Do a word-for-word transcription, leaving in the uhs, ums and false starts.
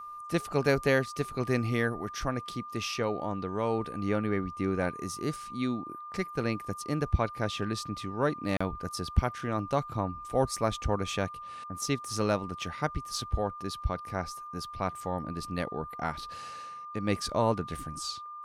difficult out there, it's difficult in here. We're trying to keep this show on the road, and the only way we do that is if you click the link that's in the podcast you're listening to right now that says patreon.com forward slash Tortoise Shack, and see if there's a level that you're happy to support this podcast, this platform, and this network at. It makes all the difference.